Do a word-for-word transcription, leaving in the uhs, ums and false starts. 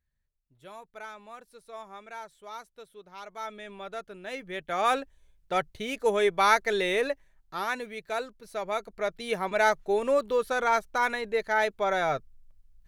जँ परामर्शसँ हमरा स्वास्थ्य सुधारबामे मदति नहि भेटल तँ ठीक होयबाक लेल आन विकल्पसभक प्रति हमरा कोनो दोसर रस्ता नहि देखाय पड़त।